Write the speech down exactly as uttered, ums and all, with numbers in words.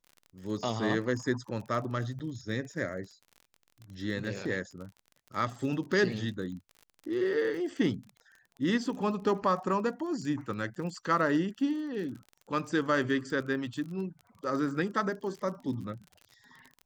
você Aham. vai ser descontado mais de duzentos reais de É. I N S S, né? A fundo Sim. perdido aí. E, enfim, isso quando o teu patrão deposita, né? Que tem uns caras aí que, quando você vai ver que você é demitido, não- às vezes nem tá depositado tudo, né?